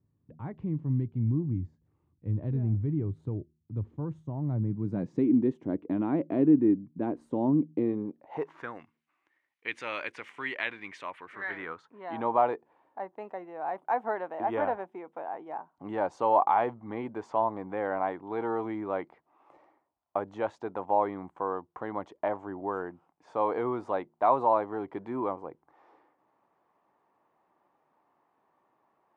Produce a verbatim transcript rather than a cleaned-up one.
I came from making movies and editing yeah. videos, so the first song I made was that Satan diss track, and I edited that song in HitFilm. It's a it's a free editing software for right. videos. Yeah. You know about it? I think I do. I I've heard of it. I've yeah. heard of a few, but uh, yeah. Yeah. So I've made the song in there, and I literally like adjusted the volume for pretty much every word. So it was like that was all I really could do. I was like,